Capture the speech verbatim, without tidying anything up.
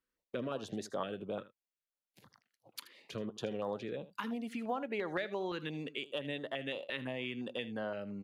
Am I just misguided about term- terminology there? I mean, if you want to be a rebel and an and an and a, and a, and um